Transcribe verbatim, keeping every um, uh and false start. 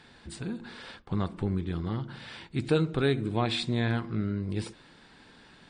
Ponad pół miliona. I ten projekt właśnie jest